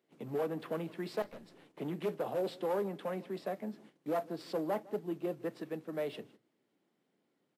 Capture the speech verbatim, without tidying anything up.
in more than twenty-three seconds. Can you give the whole story in twenty-three seconds? You have to selectively give bits of information.